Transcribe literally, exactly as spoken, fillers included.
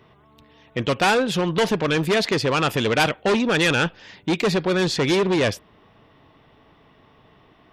En total son doce ponencias que se van a celebrar hoy y mañana y que se pueden seguir vía